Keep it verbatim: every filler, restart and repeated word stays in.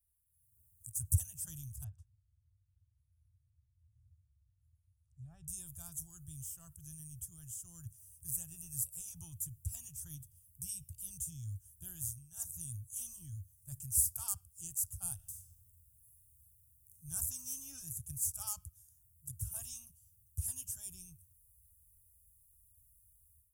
It's a penetrating cut. The idea of God's word being sharper than any two-edged sword is that it is able to penetrate deep into you. There is nothing in you that can stop its cut. Nothing in you that can stop the cutting, penetrating